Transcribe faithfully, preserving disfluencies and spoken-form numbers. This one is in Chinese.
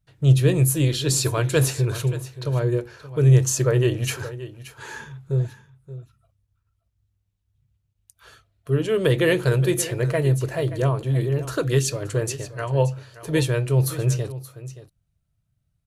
你觉得你自己是喜欢赚钱的生活？这话有点问的有点奇怪，有点愚蠢，有点愚蠢。嗯嗯，不是，就是每个人可能对钱的概念不太一样，就有些人特别喜欢赚钱，然后特别喜欢这种存钱。